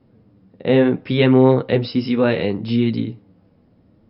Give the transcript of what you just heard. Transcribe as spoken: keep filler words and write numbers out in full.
P M O, M C C Y, and G A D.